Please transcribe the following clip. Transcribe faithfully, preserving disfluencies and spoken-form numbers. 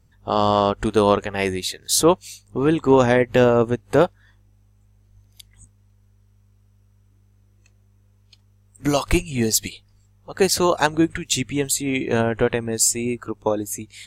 uh, to the organization. So we will go ahead uh, with the blocking U S B. Okay, so I'm going to G P M C dot M S C uh, group policy